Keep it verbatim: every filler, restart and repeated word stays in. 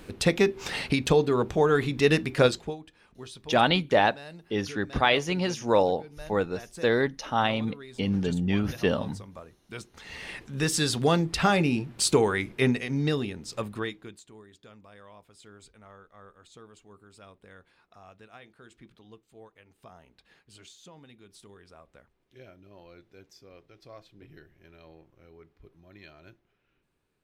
a ticket. He told the reporter he did it because, quote, we're supposed Johnny Depp men, is reprising his role for the third time in the new film. This, this is one tiny story in, in millions of great, good stories done by our officers and our, our, our service workers out there uh, that I encourage people to look for and find, because there's so many good stories out there. Yeah, no, that's uh, that's awesome to hear. You know, I would put money on it.